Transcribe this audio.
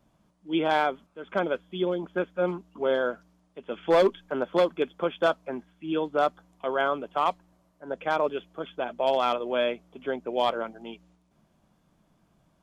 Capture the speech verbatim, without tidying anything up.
we have, there's kind of a sealing system where it's a float, and the float gets pushed up and seals up around the top, and the cattle just push that ball out of the way to drink the water underneath.